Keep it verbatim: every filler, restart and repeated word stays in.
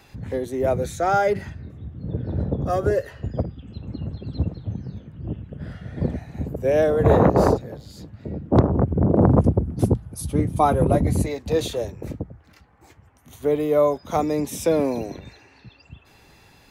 Here's the other side of it. There it is. There's Street Fighter Legacy Edition. Video coming soon.